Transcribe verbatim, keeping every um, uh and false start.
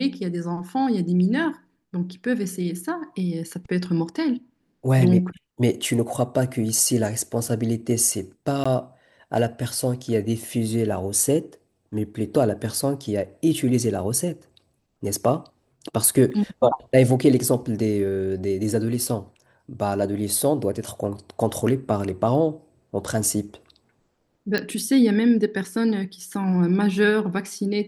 qu'il y a des enfants, il y a des mineurs, donc ils peuvent essayer ça et ça peut être mortel. Ouais, mais, Donc, mais tu ne crois pas que ici la responsabilité, c'est pas à la personne qui a diffusé la recette, mais plutôt à la personne qui a utilisé la recette, n'est-ce pas? Parce que, mm, bon, tu as évoqué l'exemple des, euh, des, des adolescents. Bah, l'adolescent doit être con- contrôlé par les parents, en principe. bah, tu sais, il y a même des personnes euh, qui sont euh, majeures, vaccinées,